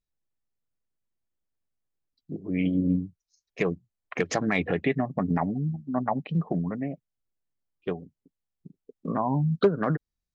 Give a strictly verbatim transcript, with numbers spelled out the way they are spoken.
Ui, kiểu kiểu trong này thời tiết nó còn nóng, nó nóng kinh khủng luôn đấy, kiểu nó tức là nó